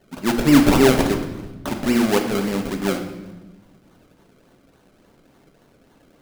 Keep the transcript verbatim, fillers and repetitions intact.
You're too twisted to do what they're meant to do.